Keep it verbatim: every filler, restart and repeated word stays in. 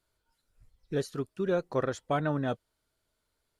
L'estructura correspon a una